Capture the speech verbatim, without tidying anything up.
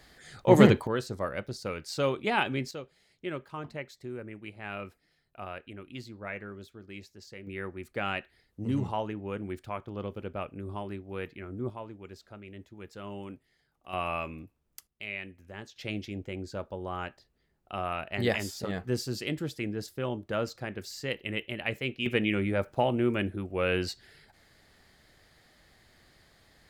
over mm-hmm. the course of our episodes. So yeah, I mean, so, you know, context too. I mean, we have, uh, you know, Easy Rider was released the same year. We've got New mm-hmm. Hollywood, and we've talked a little bit about New Hollywood. You know, New Hollywood is coming into its own, um, and that's changing things up a lot. Uh, and, yes, and so yeah. this is interesting. This film does kind of sit in it. And I think even, you know, you have Paul Newman, who was